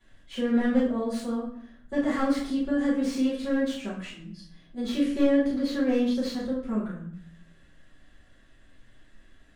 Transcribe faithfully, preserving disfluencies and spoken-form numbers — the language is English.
She remembered also that the housekeeper had received her instructions, and she feared to disarrange the settled programme.